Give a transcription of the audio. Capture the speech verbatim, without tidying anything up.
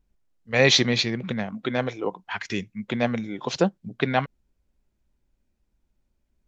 ماشي ماشي، دي ممكن نعمل ممكن نعمل وجب- حاجتين، ممكن نعمل كفته، ممكن نعمل